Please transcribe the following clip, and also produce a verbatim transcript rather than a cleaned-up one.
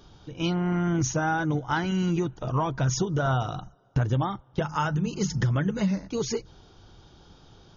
इंसानु अन युतरका सुदा। तर्जमा, क्या आदमी इस घमंड में है कि उसे